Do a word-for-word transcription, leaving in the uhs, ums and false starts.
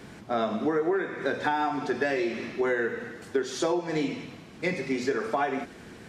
Um, we're, we're at a time today where there's so many entities that are fighting.